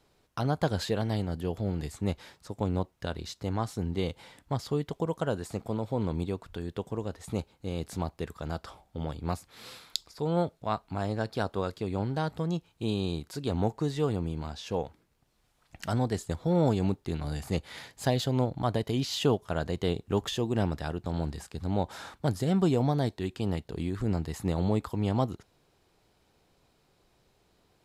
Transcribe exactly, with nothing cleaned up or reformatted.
あなたが知らないような情報もですね、そこに載ったりしてますんで、まあそういうところからですね、この本の魅力というところがですね、えー、詰まってるかなと思います。その前書き、後書きを読んだ後に、えー、次は目次を読みましょう。あのですね、本を読むっていうのはですね、最初の、まあ大体いっ章から大体ろく章ぐらいまであると思うんですけども、まあ全部読まないといけないというふうなですね、思い込みはまず